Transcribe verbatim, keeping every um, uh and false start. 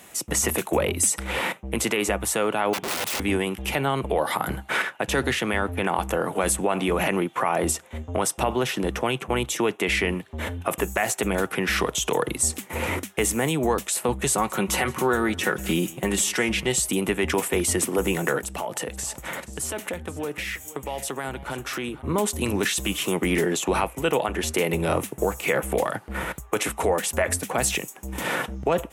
specific ways. In today's episode, I will be reviewing Kenan Orhan, a Turkish-American author who has won the O. Henry Prize and was published in the twenty twenty-two edition of the Best American Short Stories. His many works focus on contemporary Turkey and the strangeness the individual faces living under its politics, the subject of which revolves around a country most English-speaking readers will have little understanding of or care for, which of course begs the question, what